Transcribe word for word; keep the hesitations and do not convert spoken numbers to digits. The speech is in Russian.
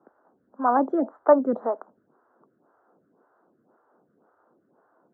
Молодец, так держать.